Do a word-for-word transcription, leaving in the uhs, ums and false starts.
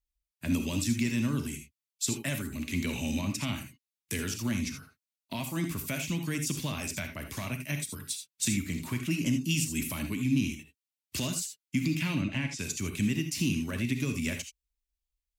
and the ones who get in early so everyone can go home on time. There's Grainger, offering professional-grade supplies backed by product experts so you can quickly and easily find what you need. Plus, you can count on access to a committed team ready to go the extra.